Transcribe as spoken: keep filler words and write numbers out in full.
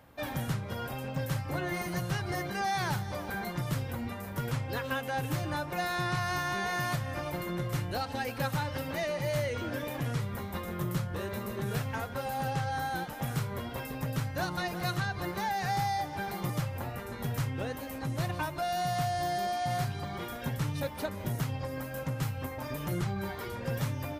واللي جذب ندرى نحضر لنا براد دخايك حضني بدون مرحبا دخايك حضني بدون مرحبا شب شب